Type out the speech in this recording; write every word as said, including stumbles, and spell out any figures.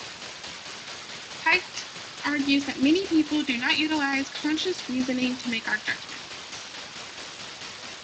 Haidt argues that many people do not utilize conscious reasoning to make our judgments.